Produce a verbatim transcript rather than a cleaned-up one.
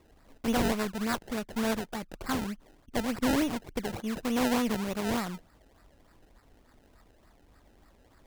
and although they did not care to note it at the time, that his many expeditions were no longer more than one.